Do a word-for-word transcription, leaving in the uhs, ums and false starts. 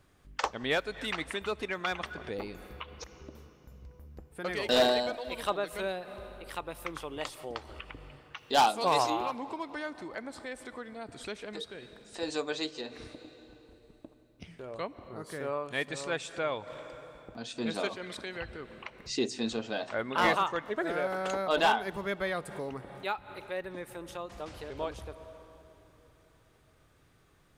Ja, maar je hebt een team. Ik vind dat hij door mij mag tp'en. Oké, okay, ik, uh, ik, ik ga bij even, ik ga bij Fums wel les volgen. Ja, wat is hij? Hoe kom ik bij jou toe? M S G even de coördinaten. Slash M S G. Fums, waar zit je? Kom? Oké. Okay. Nee, het is slash tel. Maar is Fums slash M S G werkt ook. Shit, Fums was weg. Uh, moet ik ah, voor... Ik ben niet weg. Uh, oh, daar. Ik probeer bij jou te komen. Ja, ik weet hem weer, Fums, dank je. Mooi.